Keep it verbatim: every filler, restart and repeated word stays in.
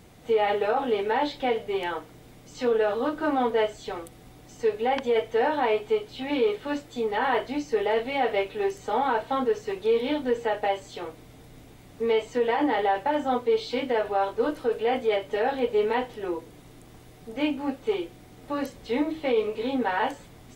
T alors les mages chaldéens. Sur leur recommandation, ce gladiateur a été tué et Faustina a dû se laver avec le sang afin de se guérir de sa passion. Mais cela n'a l'a pas empêché d'avoir d'autres gladiateurs et des matelots. Dégoûté, Posthume fait une grimace,